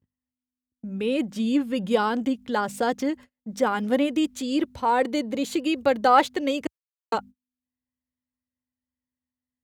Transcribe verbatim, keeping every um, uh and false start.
में जीव विज्ञान दी क्लासा च जानवरें दी चीर फाड़ दे द्रिश्श गी बर्दाश्त नेईं करी सकदा।